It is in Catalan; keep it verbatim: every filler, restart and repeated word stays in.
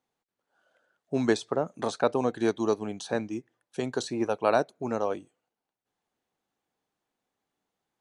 Un vespre, rescata una criatura d'un incendi, fent que sigui declarat un heroi.